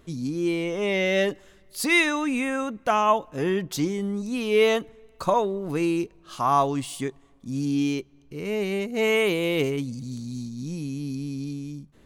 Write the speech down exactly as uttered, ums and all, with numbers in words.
言，就有道而真言，口为好学也矣。